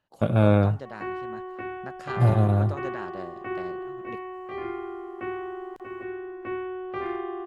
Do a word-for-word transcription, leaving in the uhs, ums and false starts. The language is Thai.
คนเออก็จ้องจะด่าใช่ไหมนักข่าเวก็จ้องออจะด่าแต่แต่เด็ก